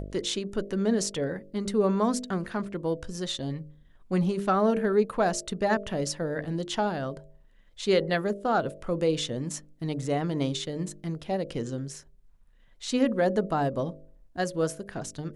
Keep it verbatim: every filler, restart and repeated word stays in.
that she put the minister into a most uncomfortable position when he followed her request to baptize her and the child. She had never thought of probations and examinations and catechisms. She had read the Bible, as was the custom,